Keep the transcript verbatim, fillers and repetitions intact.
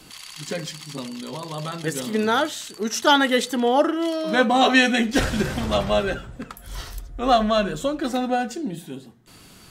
Bıçak çıktı sanılıyor. Vallahi ben de eski görmedim. Günler. üç tane geçti mor. Ve maviye denk geldi. Ulan var ya. Ulan var ya. Son kasanı ben açayım mı istiyorsan?